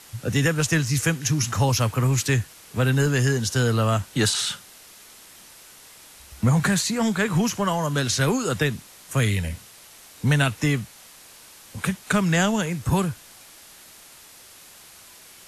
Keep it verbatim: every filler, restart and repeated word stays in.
Og det er dem, der stiller de fem tusind kors op, kan du huske det? Var det nede ved Heden sted, eller hvad? Yes. Men hun kan sige, at hun kan ikke huske, hvornår hun har meldt sig ud af den forening. Men at det... Hun kan ikke komme nærmere ind på det.